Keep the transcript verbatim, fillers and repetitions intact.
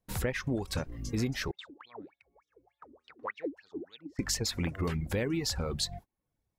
fresh water is in short supply. The project has already successfully grown various herbs